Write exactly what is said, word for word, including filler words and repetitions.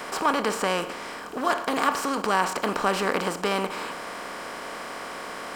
Just wanted to say what an absolute blast and pleasure it has been